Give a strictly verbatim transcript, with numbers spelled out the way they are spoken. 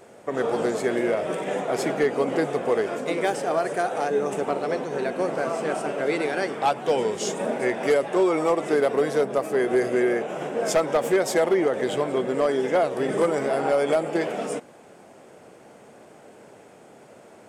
Potencialidad, así que contento por esto. ¿El gas abarca a los departamentos de la costa, sea San Javier y Garay? A todos, eh, queda todo el norte de la provincia de Santa Fe, desde Santa Fe hacia arriba, que son donde no hay el gas, rincones en adelante.